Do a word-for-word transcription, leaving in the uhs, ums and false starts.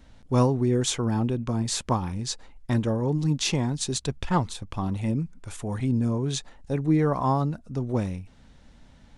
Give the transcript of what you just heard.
Well, we are surrounded by spies, and our only chance is to pounce upon him before he knows that we are on the way.